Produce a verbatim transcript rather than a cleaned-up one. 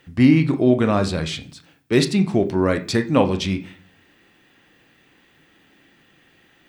Big organizations best incorporate technology